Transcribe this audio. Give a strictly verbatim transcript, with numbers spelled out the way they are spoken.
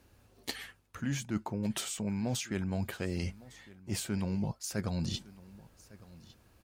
Plus de comptes sont mensuellement créés, et ce nombre s'agrandit.